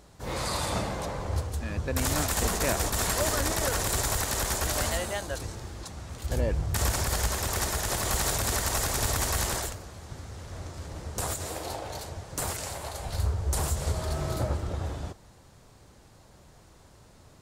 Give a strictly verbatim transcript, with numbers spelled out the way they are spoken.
එතන ඉන්න සෙට් එක. එහරට යන්න අපි. එරෙත්.